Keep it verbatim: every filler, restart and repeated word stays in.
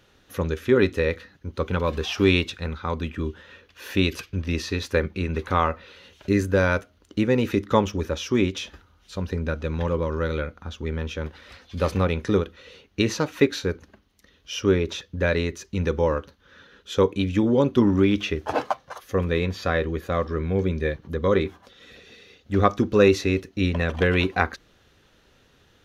from the Fiori Tech, and talking about the switch and how do you fit this system in the car, is that even if it comes with a switch, something that the motorball regular, as we mentioned, does not include, it's a fixed switch that is in the board. So if you want to reach it from the inside without removing the, the body, you have to place it in a very